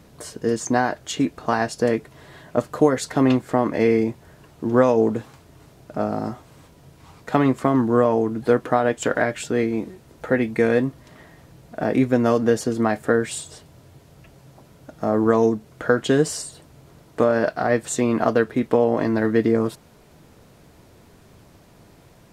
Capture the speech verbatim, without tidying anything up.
It's, it's not cheap plastic. Of course, coming from a Rode, uh, coming from Rode, their products are actually pretty good. Uh, even though this is my first uh, Rode purchase, but I've seen other people in their videos